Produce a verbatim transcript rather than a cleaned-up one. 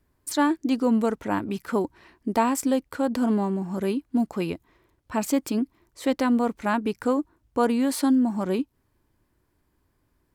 स्रा दिगम्बरफ्रा बिखौ दास लक्ष्य धर्म महरै मुंख'यो, फारसेथिं श्वेताम्बरफ्रा बिखौ पर्युषण महरै।